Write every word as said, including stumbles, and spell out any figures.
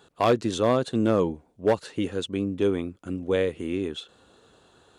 I desire to know what he has been doing and where he is.